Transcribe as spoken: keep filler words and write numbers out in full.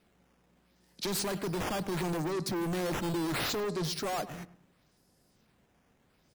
Just like the disciples on the road to Emmaus when they were so distraught,